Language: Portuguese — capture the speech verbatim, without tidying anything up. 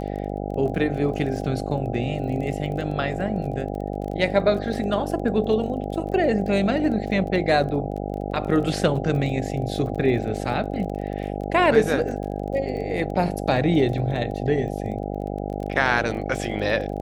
ou prever o que eles estão escondendo, e nesse ainda mais ainda. E acabava que assim, nossa, pegou todo mundo de surpresa. Então eu imagino que tenha pegado a produção também, assim, de surpresa, sabe? Cara, é. você participaria de um reality desse? Cara, assim, né?